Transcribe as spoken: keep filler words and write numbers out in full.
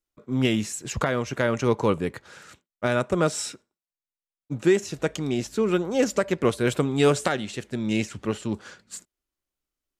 miejsc, szukają, szukają czegokolwiek. Natomiast wy jesteście w takim miejscu, że nie jest takie proste. Zresztą nie ostaliście w tym miejscu po prostu